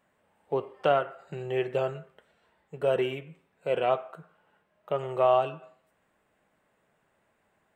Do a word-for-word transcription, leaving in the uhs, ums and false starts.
उत्तर निर्धन, गरीब, रक, कंगाल।